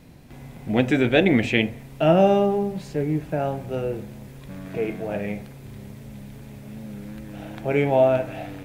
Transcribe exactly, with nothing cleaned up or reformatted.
Went through the vending machine. Oh, so you found the gateway. What do you want?